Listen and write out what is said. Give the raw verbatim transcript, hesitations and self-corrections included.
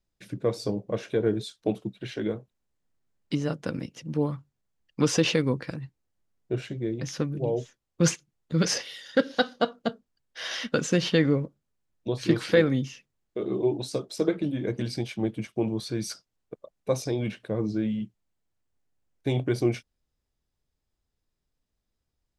Identificação. Acho que era esse o ponto que eu queria chegar. Exatamente. Boa. Você chegou, cara. Eu É cheguei. sobre Uau. isso. Você, você, você chegou. Nossa, eu, Fico eu, feliz. eu- eu- sabe, sabe aquele, aquele sentimento de quando você es- tá saindo de casa e tem a impressão de